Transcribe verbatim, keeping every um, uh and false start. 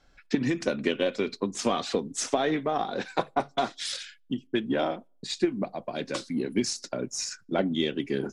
den Hintern gerettet und zwar schon zweimal. Ich bin ja Stimmenarbeiter, wie ihr wisst, als langjährige